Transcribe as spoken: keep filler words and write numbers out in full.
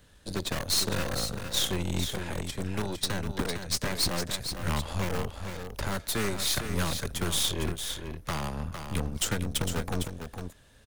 的角色是一个海军陆战队的 Staff Sergeant， 然后他最想要的就是把咏春中国功夫